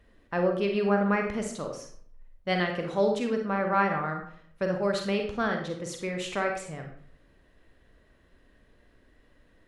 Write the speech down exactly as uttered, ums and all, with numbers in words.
I will give you one of my pistols. Then I can hold you with my right arm, for the horse may plunge if the spear strikes him.